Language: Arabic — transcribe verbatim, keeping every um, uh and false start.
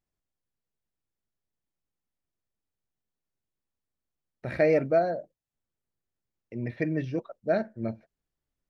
تخيل بقى ان فيلم الجوكر ده مثل.